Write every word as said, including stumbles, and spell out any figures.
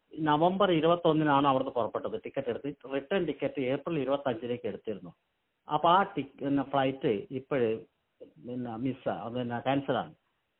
November ഇരുപത്തി ഒന്നിനാണ് അവിടുന്ന് പുറപ്പെട്ടത്. ടിക്കറ്റ് എടുത്ത് റിട്ടേൺ ടിക്കറ്റ് ഏപ്രിൽ ഇരുപത്തി അഞ്ചിലേക്ക് എടുത്തിരുന്നു. അപ്പോൾ ആ ടിക്ക ഫ്ലൈറ്റ് ഇപ്പോഴ് പിന്നെ മിസ്സാ പിന്നെ ക്യാൻസലാണ്.